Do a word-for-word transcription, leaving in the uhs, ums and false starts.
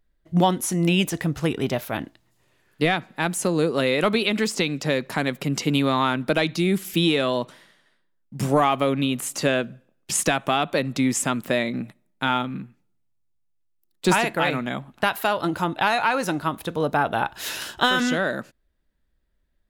wants and needs are completely different. Yeah, absolutely. It'll be interesting to kind of continue on, but I do feel Bravo needs to step up and do something. Um, just I, agree. I don't know. That felt uncomfortable. I, I was uncomfortable about that. Um, For sure.